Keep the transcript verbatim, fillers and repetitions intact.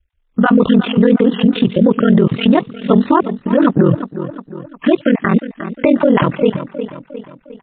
và một hành trình nơi tôi chính chỉ có một con đường duy nhất, sống sót giữa học đường. Hết phân án, tên tôi là học sinh.